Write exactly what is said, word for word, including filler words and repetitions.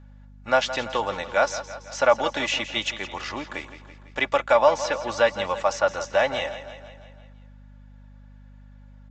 Наш тинтованный ГАЗ с работающей печкой-буржуйкой припарковался у заднего фасада здания